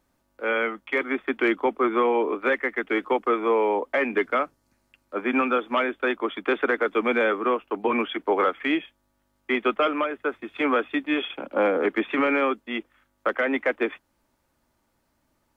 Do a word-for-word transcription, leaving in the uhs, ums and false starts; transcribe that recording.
ε, κέρδισε το οικόπεδο δέκα και το οικόπεδο έντεκα, δίνοντας μάλιστα είκοσι τέσσερα εκατομμύρια ευρώ στον πόνους υπογραφής. Και η Total μάλιστα στη σύμβασή της ε, επισήμενε ότι θα κάνει κατευθείαν